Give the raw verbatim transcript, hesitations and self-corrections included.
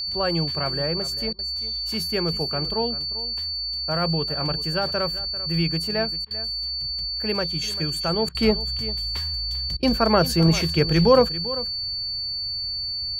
в плане управляемости, системы эф о Control, работы амортизаторов, двигателя, климатической установки, информации на щитке приборов